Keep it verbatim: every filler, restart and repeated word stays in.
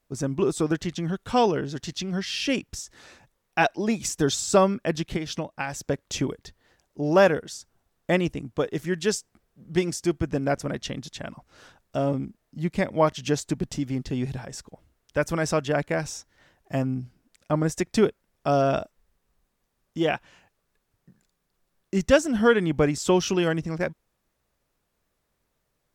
was in blue. So they're teaching her colors, they're teaching her shapes. At least there's some educational aspect to it. Letters, anything. But if you're just being stupid, then that's when I change the channel. Um, you can't watch just stupid T V until you hit high school. That's when I saw Jackass, and I'm going to stick to it. Uh, yeah. It doesn't hurt anybody socially or anything like that.